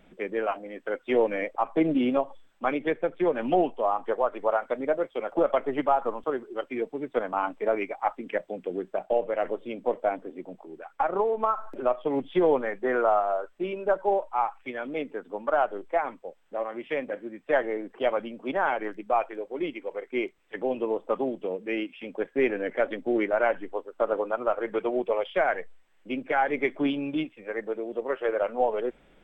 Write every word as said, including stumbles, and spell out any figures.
dell'amministrazione Appendino, manifestazione molto ampia, quasi quarantamila persone, a cui ha partecipato non solo i partiti di opposizione ma anche la Lega, affinché appunto questa opera così importante si concluda. A Roma la soluzione del sindaco ha finalmente sgombrato il campo da una vicenda giudiziaria che rischiava di inquinare il dibattito politico, perché secondo lo statuto dei cinque Stelle, nel caso in cui la Raggi fosse stata condannata, avrebbe dovuto lasciare l'incarico e quindi si sarebbe dovuto procedere a nuove elezioni